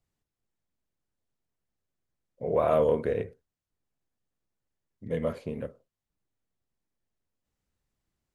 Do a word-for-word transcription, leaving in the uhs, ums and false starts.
Wow, ok, me imagino.